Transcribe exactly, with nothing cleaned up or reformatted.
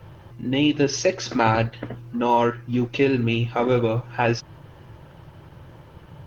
Neither sex-mad nor You Kill Me, however, has